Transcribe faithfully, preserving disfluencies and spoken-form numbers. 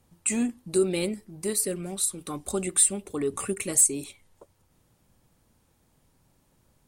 Du domaine, deux seulement sont en production pour le cru classé.